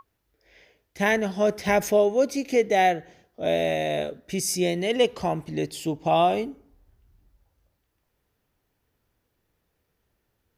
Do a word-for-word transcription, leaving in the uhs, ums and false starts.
تنها تفاوتی که در پی سی ان ال کامپلت سوپاین